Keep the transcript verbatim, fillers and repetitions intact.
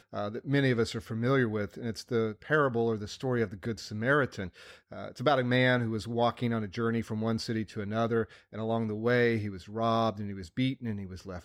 uh, that many of us are familiar with, and it's the parable or the story of the Good Samaritan. Uh, it's about a man who was walking on a journey from one city to another, and along the way he was robbed and he was beaten and he was left